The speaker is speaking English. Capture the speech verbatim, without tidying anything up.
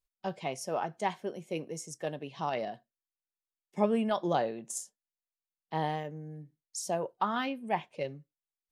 Okay, so I definitely think this is going to be higher. Probably not loads. Um, so I reckon